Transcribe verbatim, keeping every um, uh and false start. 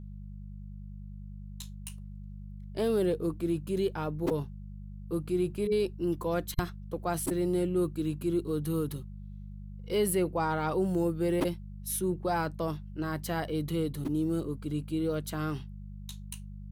Enwere okirikiri abụọ, okirikiri nke ọcha tụkwasịrị n'elu okirikiri odo odo. Ezekwara ụmụ obere square atọ na-acha edo edo n'ime okirikiri ọcha ahụ.